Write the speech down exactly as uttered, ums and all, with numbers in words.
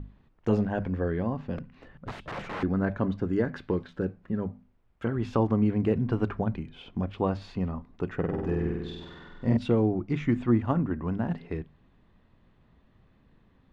doesn't happen very often, especially when that comes to the X books that, you know, very seldom even get into the twenties, much less, you know, the triple digits. And so issue three hundred, when that hit,